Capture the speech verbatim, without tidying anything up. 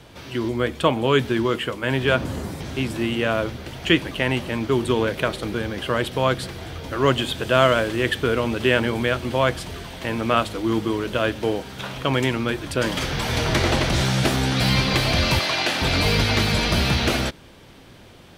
You'll meet Tom Lloyd, the workshop manager. He's the uh, chief mechanic and builds all our custom B M X race bikes. Roger Spadaro, the expert on the downhill mountain bikes, and the master wheel builder, Dave Bohr, coming in and meet the team.